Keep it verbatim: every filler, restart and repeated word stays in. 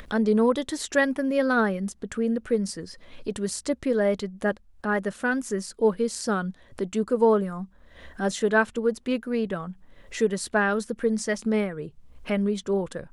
and in order to strengthen the alliance between the princes, it was stipulated that either Francis or his son, the Duke of Orleans, as should afterwards be agreed on, should espouse the Princess Mary, Henry's daughter.